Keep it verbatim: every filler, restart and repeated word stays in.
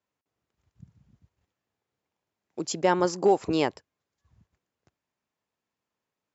у тебя мозгов нет